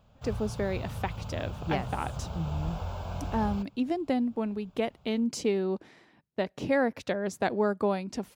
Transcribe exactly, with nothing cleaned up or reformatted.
It was very effective, yes. I thought. Mm-hmm. Um, even then, when we get into the characters that we're going to